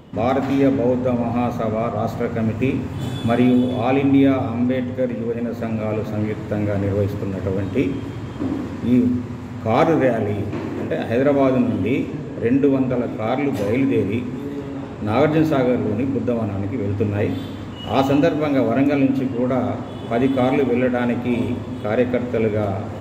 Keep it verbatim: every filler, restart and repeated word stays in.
భారతీయ బౌద్ధ మహాసభ రాష్ట్ర కమిటీ మరియు ఆల్ ఇండియా అంబేద్కర్ యువజన సంఘాలు సంయుక్తంగా నిర్వహిస్తున్నటువంటి ఈ కారు ర్యాలీ అంటే హైదరాబాద్ నుండి రెండు వందల కార్లు బయలుదేరి నాగార్జునసాగర్లోని బుద్ధవనానికి వెళ్తున్నాయి. ఆ సందర్భంగా వరంగల్ నుంచి కూడా పది కార్లు వెళ్ళడానికి కార్యకర్తలుగా